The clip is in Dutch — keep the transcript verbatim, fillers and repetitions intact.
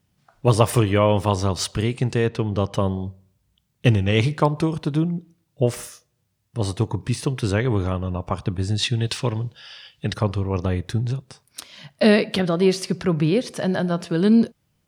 Was dat voor jou een vanzelfsprekendheid om dat dan in een eigen kantoor te doen? Of was het ook een piste om te zeggen, we gaan een aparte business unit vormen in het kantoor waar dat je toen zat? Uh, ik heb dat eerst geprobeerd en, en dat willen